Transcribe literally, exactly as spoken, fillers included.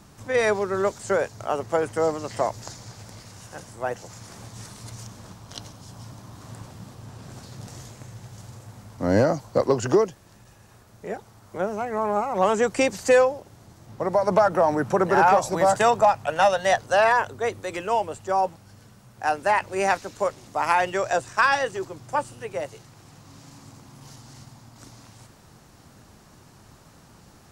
Be able to look through it as opposed to over the top. That's vital. Oh yeah, that looks good. Yeah, well, hang on, as long as you keep still. What about the background? We put a bit now, across the we've back? We've still got another net there, a great big enormous job, and that we have to put behind you as high as you can possibly get it.